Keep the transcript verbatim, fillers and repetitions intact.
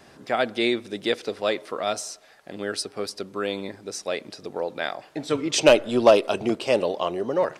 God gave the gift of light for us, and we're supposed to bring this light into the world now. And so each night you light a new candle on your menorah.